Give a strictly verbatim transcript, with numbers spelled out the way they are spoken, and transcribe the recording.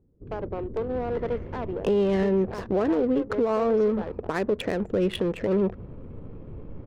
and one week-long Bible translation training